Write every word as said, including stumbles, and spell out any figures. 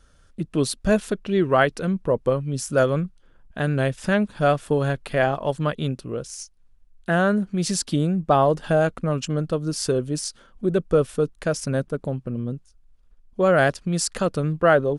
It was perfectly right and proper, Miss Levon, and I thank her for her care of my interests." And Missus King bowed her acknowledgment of the service with a perfect castanet accompaniment, whereat Miss Cotton bridled